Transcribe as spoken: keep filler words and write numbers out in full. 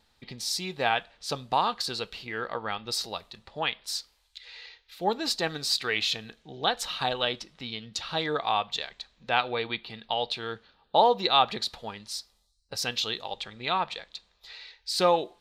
you can see that some boxes appear around the selected points. For this demonstration, let's highlight the entire object. That way we can alter all the object's points, essentially altering the object. So